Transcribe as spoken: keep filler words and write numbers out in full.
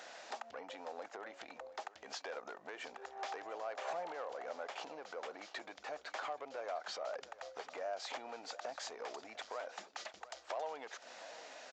ranging only thirty feet. Instead of their vision, they rely primarily on their keen ability to detect carbon dioxide, the gas humans exhale with each breath. Following a